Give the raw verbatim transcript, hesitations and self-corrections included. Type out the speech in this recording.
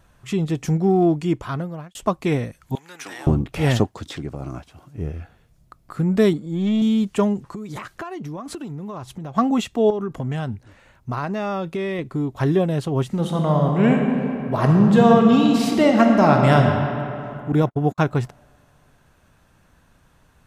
혹시 이제 중국이 반응을 할 수밖에 없는데요. 중국은 계속 예. 거칠게 반응하죠. 예. 근데 이 좀 그 약간의 뉘앙스는 있는 것 같습니다. 황구십오를 보면 만약에 그 관련해서 워싱턴 선언을 완전히 실행한다면 우리가 보복할 것이다.